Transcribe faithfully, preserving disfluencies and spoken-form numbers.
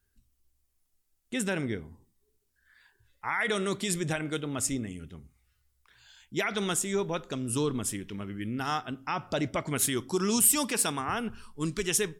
किस धर्म के हो? आई डोंट नो किस भी धर्म के हो, तुम मसीह नहीं हो। तुम या तुम मसीह हो, बहुत कमजोर मसीह हो तुम, अभी भी ना आप परिपक्व मसीह हो। कुलूसियों के समान उन पे जैसे